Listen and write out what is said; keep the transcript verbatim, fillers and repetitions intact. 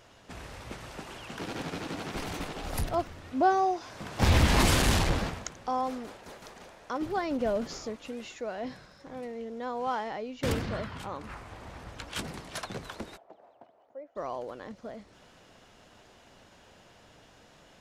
Oh, well, um, I'm playing Ghost Search and Destroy. I don't even know why. I usually play, um, free for all when I play.